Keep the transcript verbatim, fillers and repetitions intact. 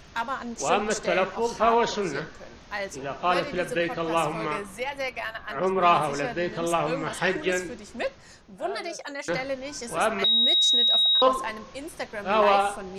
aber an bestimmten Stellen auch harmonisieren können. Also, hör dir diese Podcast-Folge sehr, sehr gerne an. Ich bin sicher, du nimmst irgendwas Cooles für dich mit. Wundere dich an der Stelle nicht, es ist ein Mitschnitt auf, aus einem Instagram-Live von mir.